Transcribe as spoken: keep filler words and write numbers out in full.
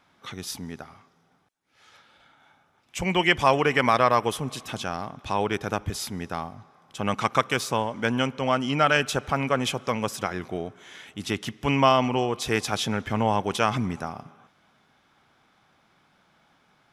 하겠습니다. 총독이 바울에게 말하라고 손짓하자 바울이 대답했습니다. 저는 각하께서 몇 년 동안 이 나라의 재판관이셨던 것을 알고 이제 기쁜 마음으로 제 자신을 변호하고자 합니다.